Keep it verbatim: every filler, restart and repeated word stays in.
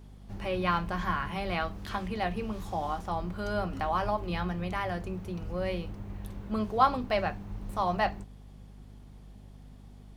พยายามจะหาให้แล้วครั้งที่แล้วที่มึงขอซ้อมเพิ่มแต่ว่ารอบนี้มันไม่ได้แล้วจริงๆเว้ยมึงกูว่ามึงไปแบบซ้อมแบบ